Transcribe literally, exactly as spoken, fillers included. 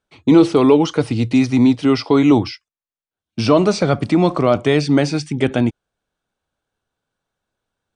είναι ο θεολόγος καθηγητής Δημήτριος Χοηλούς. Ζώντας, αγαπητοί μου ακροατές, μέσα στην κατανοητική